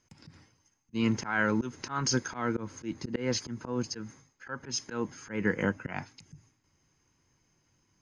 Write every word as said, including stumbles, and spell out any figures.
The entire Lufthansa cargo fleet today is composed of purpose-built freighter aircraft.